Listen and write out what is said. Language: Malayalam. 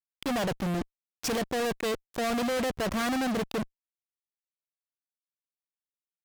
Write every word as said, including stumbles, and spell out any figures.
നടത്തുന്നു. ചിലപ്പോഴൊക്കെ ഫോണിലൂടെ പ്രധാനമന്ത്രിക്കും